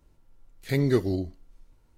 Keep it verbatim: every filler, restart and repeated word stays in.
Känguru